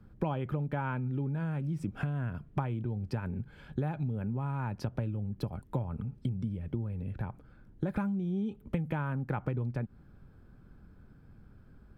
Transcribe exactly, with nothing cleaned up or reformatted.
ปล่อยโครงการลูน่ายี่สิบห้าไปดวงจันทร์และเหมือนว่าจะไปลงจอดก่อนอินเดียด้วยนะครับและครั้งนี้เป็นการกลับไปดวงจันทร์